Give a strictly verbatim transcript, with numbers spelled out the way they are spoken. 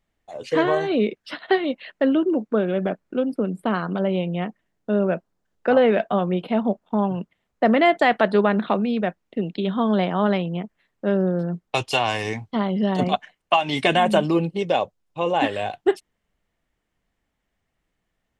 ใช่ใช่ปะใช่เป็นรุ่นบุกเบิกเลยแบบรุ่นศูนย์สามอะไรอย่างเงี้ยเออแบบก็เลยแบบเออมีแค่หกห้องแต่ไม่แน่ใจปัจจุบันเขามีแบบถึงกี่ห้องแล้วอะไรอย่างเงี้ยเออเข้าใจใช่ใช่แต่ตอนตอนนี้ก็อืมน่าจะรุ่นที่แบบเท่าไหร่แล้ว